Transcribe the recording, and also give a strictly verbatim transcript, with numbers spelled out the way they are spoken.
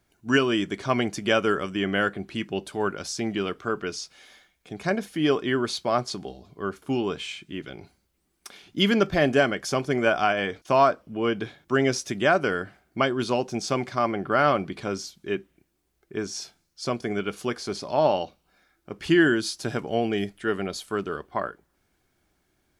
really the coming together of the American people toward a singular purpose can kind of feel irresponsible or foolish even. Even the pandemic, something that I thought would bring us together, might result in some common ground because it is something that afflicts us all, appears to have only driven us further apart.